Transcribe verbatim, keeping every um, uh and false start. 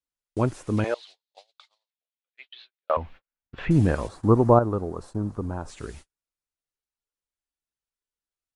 Once the males were all ages ago, the females, little by little, assumed the mastery.